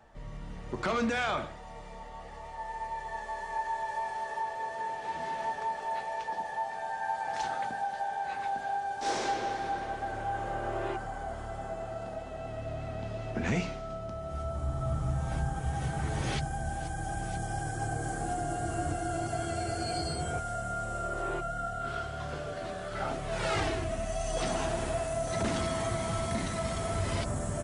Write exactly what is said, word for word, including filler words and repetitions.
We're coming down. Renee?